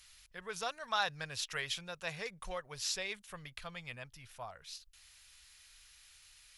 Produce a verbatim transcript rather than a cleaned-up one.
It was under my administration that the Hague Court was saved from becoming an empty farce.